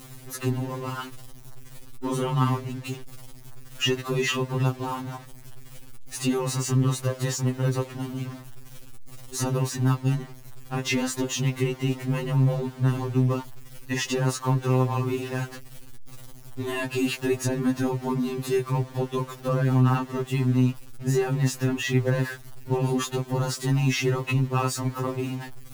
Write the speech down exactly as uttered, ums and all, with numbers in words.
Zkybulowałem. Bo złamałem linky. Wszystko išlo podľa plána. Stihol sa sem dostať tesne pred zatmením. Sadol si na peň a čiastočne krytý kmeňom mohutného duba ešte raz kontroloval výhľad. Nejakých tridsať metrov pod ním tiekol potok, ktorého náprotivný, zjavne strmší breh bol husto porastený širokým pásom krovín.